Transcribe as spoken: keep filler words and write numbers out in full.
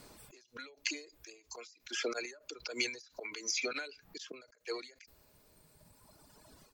es bloque de constitucionalidad, pero también es convencional. Es una categoría que